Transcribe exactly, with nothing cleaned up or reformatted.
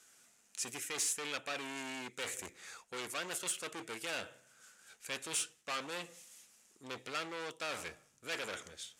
σε τι θέση θέλει να πάρει παίχτη. Ο Ιβάν είναι αυτός που θα πει, παιδιά, φέτος πάμε με πλάνο τάδε, δέκα δραχμές.